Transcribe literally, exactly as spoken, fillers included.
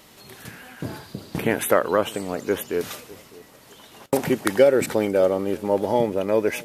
Can't start rusting like this did. Don't keep your gutters cleaned out on these mobile homes. I know they're